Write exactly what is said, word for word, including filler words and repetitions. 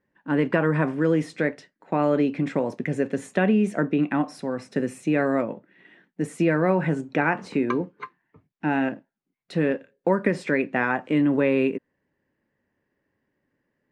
Uh, they've got to have really strict quality controls, because if the studies are being outsourced to the C R O, the C R O has got to uh, to orchestrate that in a way